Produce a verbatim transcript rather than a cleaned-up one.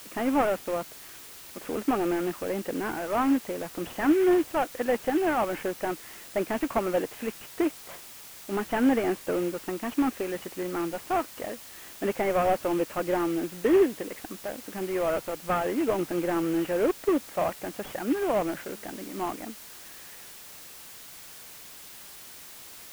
Det kan ju vara så att otroligt många människor är inte närvarande till att de känner, eller känner avundsjukan. Den kanske kommer väldigt flyktigt. Och man känner det en stund och sen kanske man fyller sitt liv med andra saker. Men det kan ju vara så om vi tar grannens bil till exempel. Så kan det ju vara så att varje gång som grannen kör upp på uppfarten så känner du avundsjukan i magen.